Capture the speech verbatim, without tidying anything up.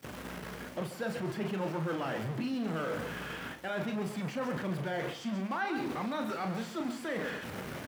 obsessed with taking over her life, being her. And I think when Steve Trevor comes back, she might, I'm not, I'm just, I'm just saying,